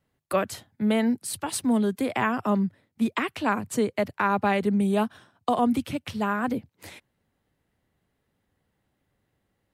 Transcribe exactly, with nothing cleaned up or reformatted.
Godt, men spørgsmålet det er, om vi er klar til at arbejde mere, og om vi kan klare det.